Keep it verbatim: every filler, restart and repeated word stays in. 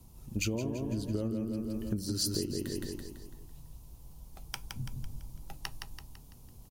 John is burned at the stake.